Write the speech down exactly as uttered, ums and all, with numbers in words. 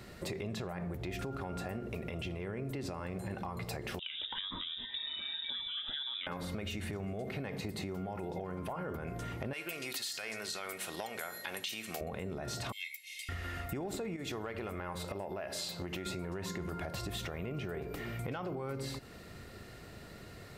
to interact with digital content in engineering, design, and architectural. Mouse makes you feel more connected to your model or environment, enabling you to stay in the zone for longer and achieve more in less time. You also use your regular mouse a lot less, reducing the risk of repetitive strain injury. In other words,